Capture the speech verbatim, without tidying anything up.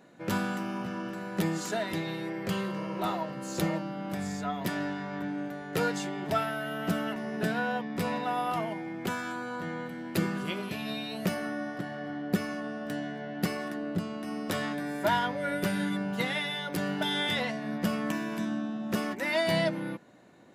Sing you a lonesome song, but you wind up alone again. If I were